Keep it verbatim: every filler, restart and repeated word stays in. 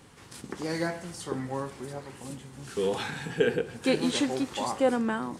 Yeah, I got this from work. We have a bunch of them. Cool. get, you should get, just get them out.